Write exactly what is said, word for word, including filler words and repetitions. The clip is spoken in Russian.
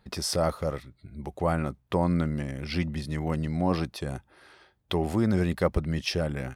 сахар буквально тоннами, жить без него не можете, то вы наверняка подмечали,